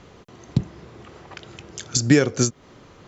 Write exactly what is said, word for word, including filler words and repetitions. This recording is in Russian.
сбер ты знаешь